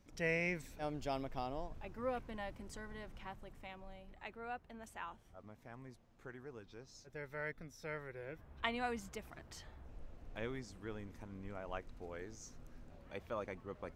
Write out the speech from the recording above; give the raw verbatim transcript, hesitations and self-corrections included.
Dave. I'm John McConnell. I grew up in a conservative Catholic family. I grew up in the South. Uh, my family's pretty religious. They're very conservative. I knew I was different. I always really kind of knew I liked boys. I felt like I grew up like